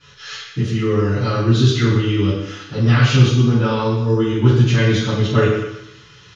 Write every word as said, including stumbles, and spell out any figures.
If you were a resistor, were you a, a nationalist movement dog, or were you with the Chinese Communist Party?